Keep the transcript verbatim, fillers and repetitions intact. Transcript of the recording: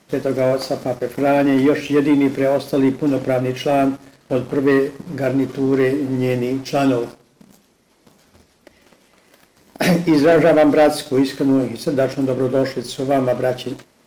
Svetoga oca Pape Franje i još jedini preostali punopravni član od prve garniture njenih članova. Izražavam bratsku, iskrenu i srdačnu dobrodošlicu vama, braći